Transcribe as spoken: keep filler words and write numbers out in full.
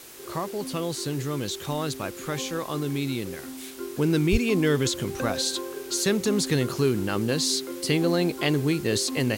Carpal tunnel syndrome is caused by pressure on the median nerve. When the median nerve is compressed, symptoms can include numbness, tingling, and weakness in the